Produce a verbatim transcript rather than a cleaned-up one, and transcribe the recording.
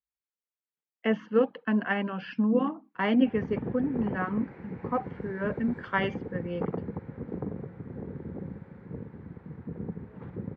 Es wird an einer Schnur einige Sekunden lang in Kopfhöhe im Kreis bewegt.